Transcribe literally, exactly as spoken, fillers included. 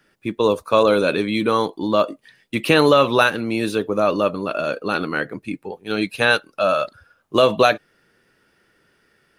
people of color, that if you don't love, you can't love Latin music without loving uh, Latin American people. You know, you can't uh, love Black